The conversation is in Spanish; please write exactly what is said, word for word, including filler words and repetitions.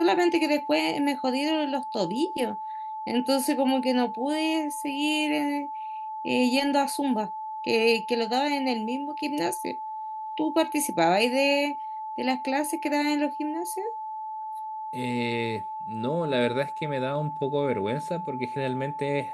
solamente que después me jodieron los tobillos. Entonces como que no pude seguir eh, eh, yendo a Zumba, que, que lo daban en el mismo gimnasio. ¿Tú participabas ahí de, de las clases que daban en los gimnasios? Eh, no, la verdad es que me da un poco de vergüenza porque generalmente